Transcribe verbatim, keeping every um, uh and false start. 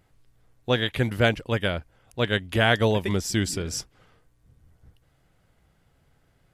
like a convention, like a like a gaggle of masseuses.